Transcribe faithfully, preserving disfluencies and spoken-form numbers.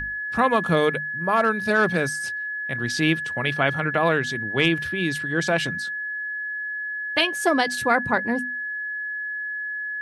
promo code Modern Therapists, and receive twenty-five hundred dollars in waived fees for your sessions. Thanks so much to our partner,